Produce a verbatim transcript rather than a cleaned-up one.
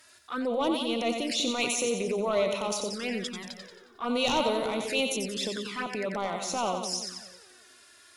On the one hand, I think she might save you the worry of household management. On the other, I fancy we shall be happier by ourselves.